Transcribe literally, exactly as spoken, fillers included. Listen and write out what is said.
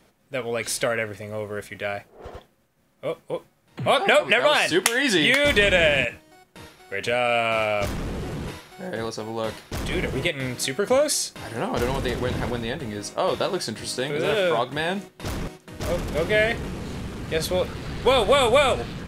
that will like start everything over if you die. Oh, oh, oh, no, never mind. Super easy. You did it. Great job. Alright, let's have a look. Dude, are we getting super close? I don't know. I don't know what the, when, when the ending is. Oh, that looks interesting. Is that a Frogman? Oh, okay. Guess we'll... Whoa, whoa, whoa!